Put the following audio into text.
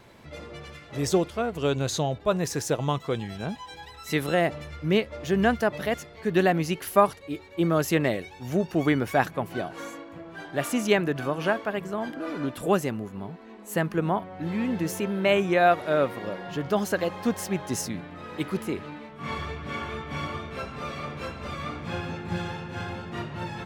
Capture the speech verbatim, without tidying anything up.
Les autres œuvres ne sont pas nécessairement connues, hein? C'est vrai, mais je n'interprète que de la musique forte et émotionnelle. Vous pouvez me faire confiance. La sixième de Dvorak, par exemple, le troisième mouvement, simplement l'une de ses meilleures œuvres. Je danserai tout de suite dessus. Écoutez.